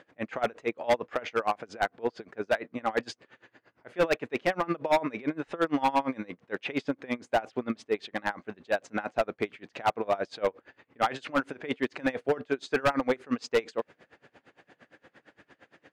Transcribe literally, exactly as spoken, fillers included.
and try to take all the pressure off of Zach Wilson, because I, you know, I just, I feel like if they can't run the ball and they get into third and long and they, they're chasing things, that's when the mistakes are going to happen for the Jets, and that's how the Patriots capitalize. So, you know, I just wonder for the Patriots, can they afford to sit around and wait for mistakes? Or